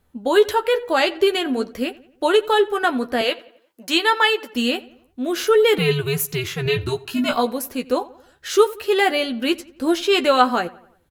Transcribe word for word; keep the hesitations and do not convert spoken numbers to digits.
বৈঠকের কয়েকদিনের মধ্যে পরিকল্পনা মোতাবেক ডিনামাইট দিয়ে মুশুল্লি রেলওয়ে স্টেশনের দক্ষিণে অবস্থিত শুভখিলা রেল ব্রিজ ধসিয়ে দেওয়া হয়।